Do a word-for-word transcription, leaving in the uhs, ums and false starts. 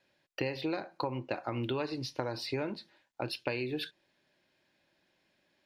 Tesla compta amb dues instal·lacions als països